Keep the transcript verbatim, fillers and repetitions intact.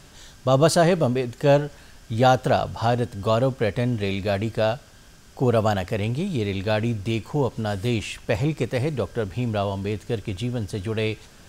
बाबा साहेब अम्बेडकर यात्रा भारत गौरव पर्यटन रेलगाड़ी का को रवाना करेंगे। ये रेलगाड़ी देखो अपना देश पहल के तहत डॉक्टर भीमराव अंबेडकर के जीवन से जुड़े